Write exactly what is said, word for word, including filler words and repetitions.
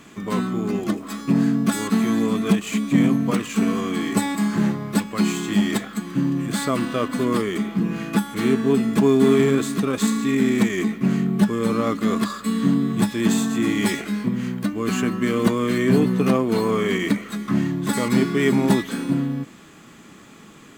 Баку, лодки лодочки большой, ну почти, и сам такой, и будут былые страсти, в ираках не трясти, больше белою травой, с камней примут